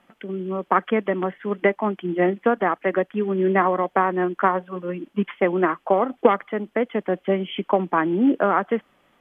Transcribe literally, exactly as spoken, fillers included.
un pachet de măsuri de contingență de a pregăti Uniunea Europeană în cazul lipsei unui acord, cu accent pe cetățeni și companii. Acest